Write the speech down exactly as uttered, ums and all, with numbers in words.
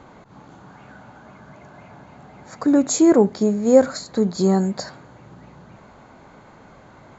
включи руки вверх студент